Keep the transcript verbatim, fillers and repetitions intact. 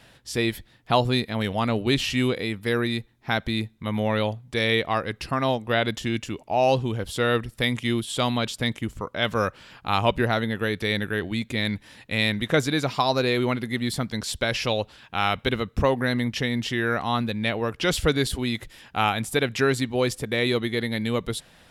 safe, healthy, and we want to wish you a very happy Memorial Day. Our eternal gratitude to all who have served. Thank you so much. Thank you forever. I uh, hope you're having a great day and a great weekend. And because it is a holiday, we wanted to give you something special, a uh, bit of a programming change here on the network just for this week. Uh, instead of Jersey Boys today, you'll be getting a new episode